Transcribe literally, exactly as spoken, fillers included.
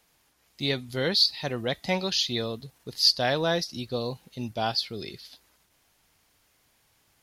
The obverse had a rectangle shield with stylized eagle in bas-relief.